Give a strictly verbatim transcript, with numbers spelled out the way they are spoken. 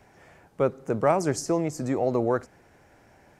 But the browser still needs to do all the work.